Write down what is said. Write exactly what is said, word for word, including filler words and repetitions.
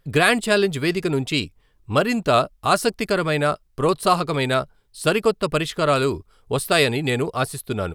Grand challenge వేదిక నుంచి మరింత ఆసక్తికరమైన, ప్రోత్సాహకమైన, సరికొత్త పరిష్కారాలు వస్తాయని నేను ఆశిస్తున్నాను.